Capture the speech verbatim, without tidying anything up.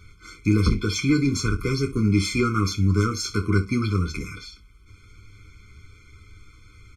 i la situació d'incertesa condiciona els models decoratius de les llars.